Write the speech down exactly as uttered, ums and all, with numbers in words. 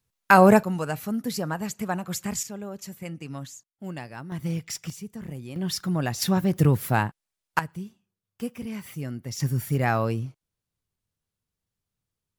Ahora con Vodafone tus llamadas te van a costar solo ocho céntimos. Una gama de exquisitos rellenos como la suave trufa. ¿A ti qué creación te seducirá hoy?